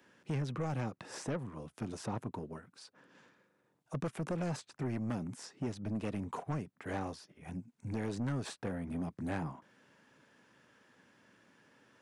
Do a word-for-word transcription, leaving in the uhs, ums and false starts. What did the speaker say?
He has brought out several philosophical works. Uh, but for the last three months he has been getting quite drowsy, and there is no stirring him up now.